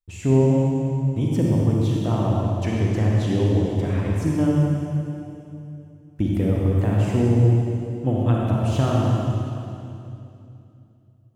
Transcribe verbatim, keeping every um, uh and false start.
说：“你怎么会知道这个家只有我一个孩子呢？”彼得回答说：“梦幻岛上